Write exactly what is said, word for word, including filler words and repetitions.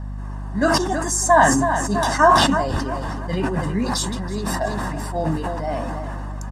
Looking at the sun, he calculated that it would reach Tarifa before midday.